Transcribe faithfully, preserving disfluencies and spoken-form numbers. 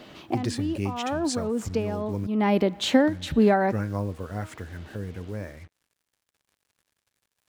And we are Rosedale United Church. We are a... drawing Oliver after him, hurried away.